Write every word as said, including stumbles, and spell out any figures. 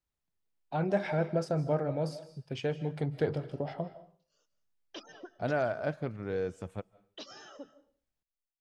عندك حاجات مثلا بره مصر انت شايف ممكن تقدر تروحها؟ انا اخر سفر